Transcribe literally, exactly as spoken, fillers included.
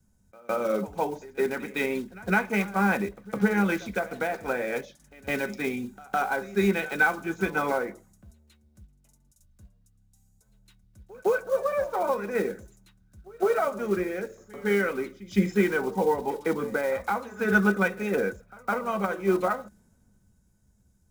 uh, post and everything, and I can't find it. Apparently, she got the backlash and everything. Uh, I've seen it, and I was just sitting there like, what, what, what is all of this? We don't do this. Apparently, she seen it was horrible. It was bad. I was sitting there looking like this. I don't know about you, but I was